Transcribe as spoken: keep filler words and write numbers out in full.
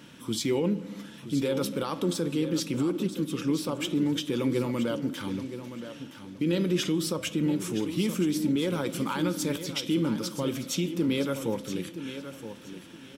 Diskussion, in der das Beratungsergebnis gewürdigt und zur Schlussabstimmung Stellung genommen werden kann. Wir nehmen die Schlussabstimmung vor. Hierfür ist die Mehrheit von einundsechzig Stimmen, das qualifizierte Mehr, erforderlich.